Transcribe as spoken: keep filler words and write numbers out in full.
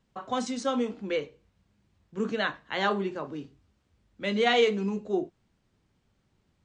constitution min kumbe Burkina aya wuli ka boy mais ni yaye nunu ko